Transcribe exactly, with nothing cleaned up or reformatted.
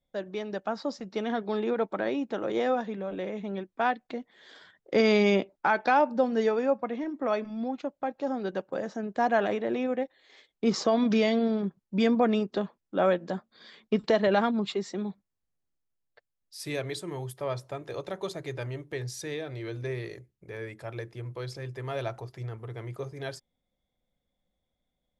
Estar bien. De paso, si tienes algún libro por ahí, te lo llevas y lo lees en el parque. Eh, acá donde yo vivo, por ejemplo, hay muchos parques donde te puedes sentar al aire libre y son bien, bien bonitos, la verdad. Y te relajan muchísimo. Sí, a mí eso me gusta bastante. Otra cosa que también pensé a nivel de, de dedicarle tiempo es el tema de la cocina, porque a mí cocinar